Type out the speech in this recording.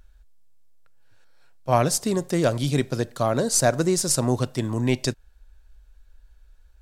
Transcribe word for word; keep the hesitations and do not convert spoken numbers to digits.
பாலஸ்தீனத்தை அங்கீகரிப்பதற்கான சர்வதேச சமூகத்தின் முன்னேற்ற